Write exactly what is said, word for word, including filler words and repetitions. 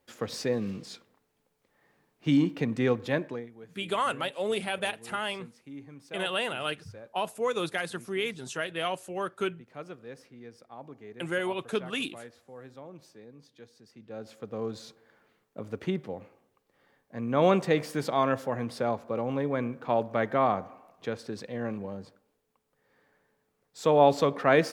for sins. He can deal gently with... Be gone. Might only have that time in Atlanta. Like, all four of those guys are free agents, right? They all four could... Because of this, he is obligated and very well could leave for his own sins, just as he does for those of the people. And no one takes this honor for himself, but only when called by God, just as Aaron was. So also Christ